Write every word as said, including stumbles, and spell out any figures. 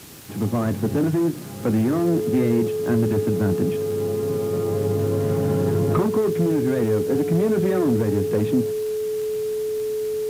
to provide facilities for the young, the aged, and the disadvantaged. Concord Community Radio is a community-owned radio station